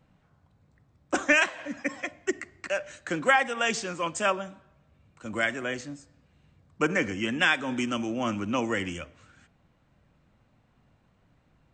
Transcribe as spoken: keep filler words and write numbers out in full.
Congratulations on telling. Congratulations. But nigga, you're not going to be number one with no radio.